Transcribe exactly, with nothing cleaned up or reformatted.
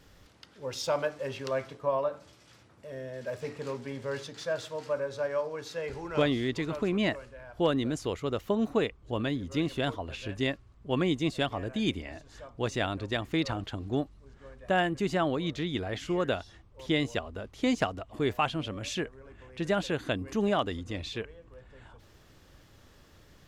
or summit, as you like to call it. And I think it'll be very successful. But as I always say, who knows? 关于这个会面，或你们所说的峰会，我们已经选好了时间，我们已经选好了地点。我想这将非常成功。但就像我一直以来说的，天晓得，天晓得会发生什么事，这将是很重要的一件事。